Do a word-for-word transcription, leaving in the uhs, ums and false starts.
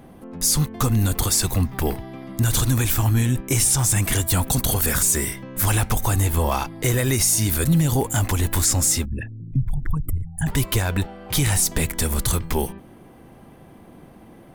sont comme notre seconde peau. Notre nouvelle formule est sans ingrédients controversés. Voilà pourquoi Nevoa est la lessive numéro un pour les peaux sensibles. Une propreté impeccable qui respecte votre peau.